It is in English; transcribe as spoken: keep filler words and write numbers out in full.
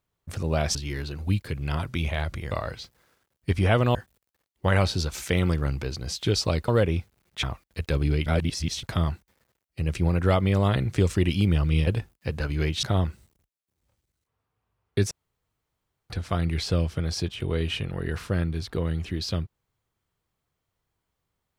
for the last years, and we could not be happier. Ours. If you haven't already, White House is a family-run business, just like already. Check out at W H I D C dot com. And if you want to drop me a line, feel free to email me at, at W H dot com. It's to find yourself in a situation where your friend is going through something